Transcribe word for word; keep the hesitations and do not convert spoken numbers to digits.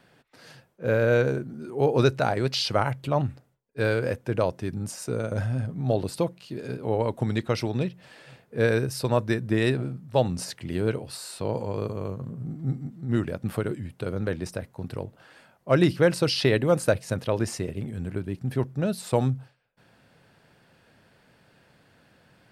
Uh, og, og dette er jo et svært land uh, etter datidens uh, målestokk og kommunikasjoner. Uh, sånn at det, det vanskeliggjør også uh, muligheten for å utøve en veldig sterk kontroll. Allikevel så skjer det jo en sterk sentralisering under Ludvig den fjortende, som